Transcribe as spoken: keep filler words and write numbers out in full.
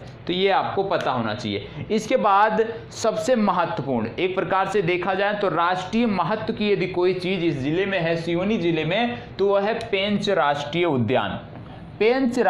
तो ये आपको पता होना चाहिए। इसके बाद सबसे महत्वपूर्ण, एक प्रकार से देखा जाए तो राष्ट्रीय महत्व की यदि कोई चीज इस जिले में है, सिवनी जिले में, तो वह है पेंच राष्ट्रीय उद्यान। पेंच